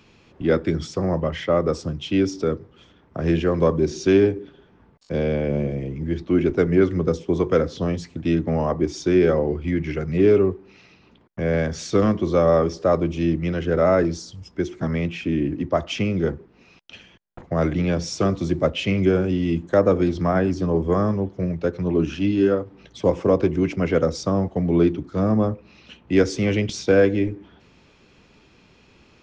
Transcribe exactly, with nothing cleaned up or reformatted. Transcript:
e atenção à Baixada Santista, a região do A B C, é, em virtude até mesmo das suas operações que ligam ao A B C, ao Rio de Janeiro, é, Santos ao estado de Minas Gerais, especificamente Ipatinga, com a linha Santos-Ipatinga, e cada vez mais inovando com tecnologia, sua frota de última geração, como leito-cama, e assim a gente segue